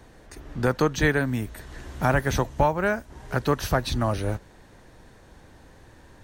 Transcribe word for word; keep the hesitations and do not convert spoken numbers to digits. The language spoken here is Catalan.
De tots era amic; ara que sóc pobre, a tots faig nosa.